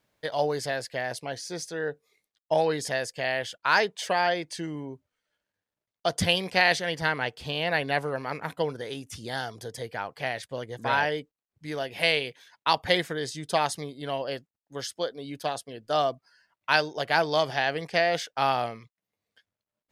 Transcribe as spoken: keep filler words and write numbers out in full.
It always has cash. My sister always has cash. I try to attain cash anytime I can. I never, I'm not going to the A T M to take out cash, but like if right. I be like, hey, I'll pay for this, you toss me, you know, it, we're splitting it, you toss me a dub. I like, I love having cash. Um,